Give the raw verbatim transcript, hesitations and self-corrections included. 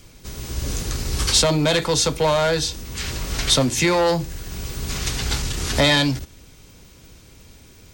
some medical supplies, some fuel, and